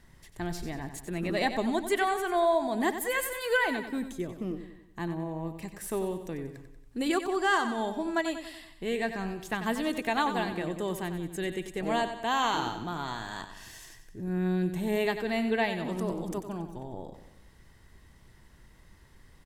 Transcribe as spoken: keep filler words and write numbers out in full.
楽しみやなって言ってたんだけど、やっぱもちろんそのもう夏休みぐらいの空気を、うん、あの客層というかで横がもうほんまに映画館来たん初めてかな分からんけどお父さんに連れてきてもらった、うん、まあうーん低学年ぐらいの男の子